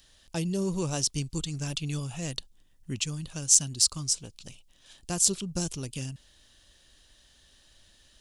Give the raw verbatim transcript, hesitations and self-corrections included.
"I know who has been putting that in your head," rejoined her son disconsolately. "That's little Bertel again."